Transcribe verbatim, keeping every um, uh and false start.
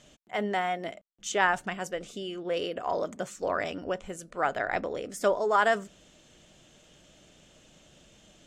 And then Jeff, my husband, he laid all of the flooring with his brother, I believe. So a lot of